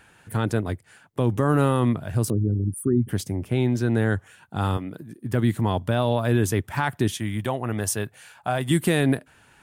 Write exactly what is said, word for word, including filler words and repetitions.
content like Bo Burnham, Hillsong Young and Free, Christine Cane's in there, um, W. Kamau Bell. It is a packed issue. You don't want to miss it. Uh, you can